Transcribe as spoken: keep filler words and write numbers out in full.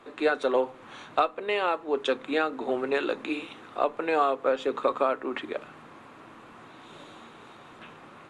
चक्कियाँ चलो, अपने आप वो चक्कियाँ घूमने लगी, अपने आप ऐसे खखाट उठ गया।